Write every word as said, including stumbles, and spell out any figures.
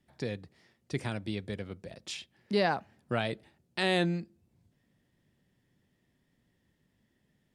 to kind of be a bit of a bitch. Yeah. Right. And